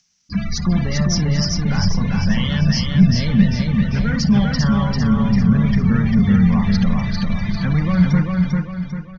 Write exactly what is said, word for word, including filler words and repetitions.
School dances, basketball bands, you name it. In a very small town, town, a miniature version of being rock star. And we run for, run for, run for, run for.